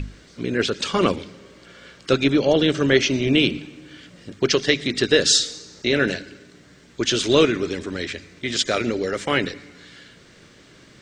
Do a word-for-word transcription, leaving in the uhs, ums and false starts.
I mean, there's a ton of them. They'll give you all the information you need, which will take you to this, the internet, which is loaded with information. You just got to know where to find it.